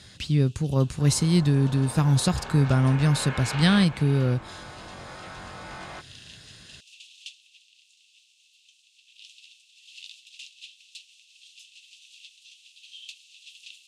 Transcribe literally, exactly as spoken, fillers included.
Puis pour, pour essayer de, de faire en sorte que ben, l'ambiance se passe bien et que... Euh,